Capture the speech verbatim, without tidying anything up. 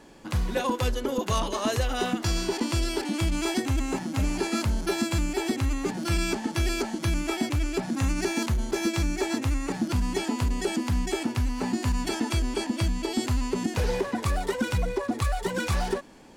لو بجنوب رايا